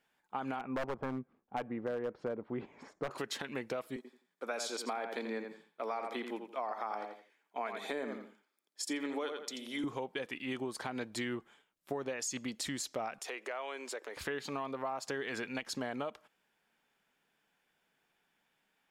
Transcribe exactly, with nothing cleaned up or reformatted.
I'm not in love with him. I'd be very upset if we stuck with Trent McDuffie, but that's just my opinion. A lot of people are high on him. Steven, what do you hope that the Eagles kind of do for that C B two spot? Tate Gowan, Zach McPherson are on the roster. Is it next man up?